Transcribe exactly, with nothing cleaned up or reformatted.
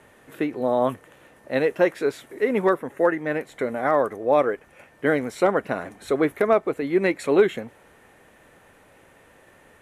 feet long, and it takes us anywhere from forty minutes to an hour to water it during the summertime. So we've come up with a unique solution.